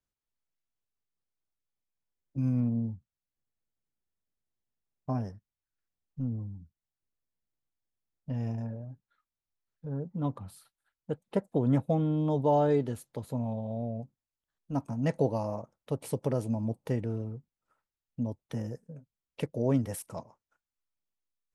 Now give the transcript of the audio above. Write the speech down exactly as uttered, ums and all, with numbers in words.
うん。はい。うん。えーえーなんかす、え結構日本の場合ですと、その、なんか猫がトキソプラズマ持っているのって結構多いんですか？